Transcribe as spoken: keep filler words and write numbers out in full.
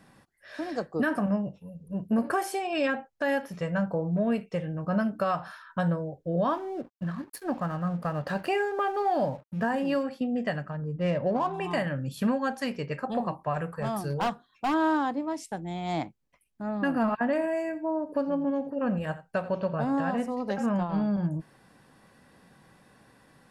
とにかく、なんかむ、昔やったやつでなんか覚えてるのが、なんか、あの、お椀、なんつうのかな、なんかあの、竹馬の代うん。用品みたいな感じで、お椀みたいなのあに紐がついてて、カッあ、うん、ポカッポ歩くうん。やつ。あ、ああ、ありましたね。うん。なんか、あれを子うん。供の頃にやったことがあって、あああ、れってそうです多分、か。うん、